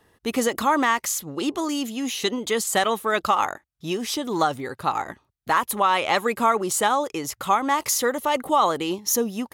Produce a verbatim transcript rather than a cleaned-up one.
Because at CarMax, we believe you shouldn't just settle for a car. You should love your car. That's why every car we sell is CarMax certified quality, so you